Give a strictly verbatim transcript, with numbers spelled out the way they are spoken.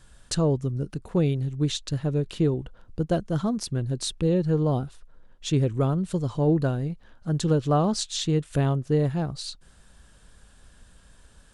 told them that the queen had wished to have her killed, but that the huntsman had spared her life. She had run for the whole day, until at last she had found their house.